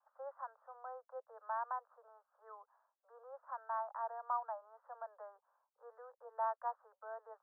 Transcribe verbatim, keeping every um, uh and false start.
से सानसुमै गेदेमा मानसिनि जिउ, बिनि साननाय आरो मावनायनि सोमोन्दै इलु इला गासैबो लिर